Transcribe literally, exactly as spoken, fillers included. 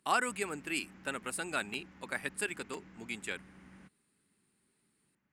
ఆరోగ్య మంత్రి తన ప్రసంగాన్ని ఒక హెచ్చరికతో ముగించారు.